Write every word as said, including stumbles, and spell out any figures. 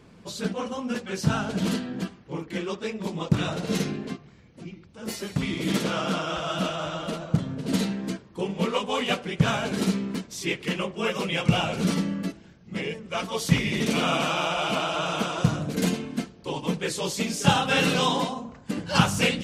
No sé por dónde empezar, porque lo tengo muy atrás y tan cerquita. ¿Cómo lo voy a explicar si es que no puedo ni hablar? Me da cosita. Todo empezó sin saberlo hace